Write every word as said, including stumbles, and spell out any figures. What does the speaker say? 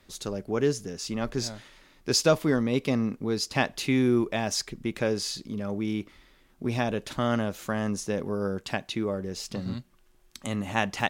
to like, what is this? You know, because yeah. the stuff we were making was tattoo-esque because, you know, we we had a ton of friends that were tattoo artists and mm-hmm. and had ta-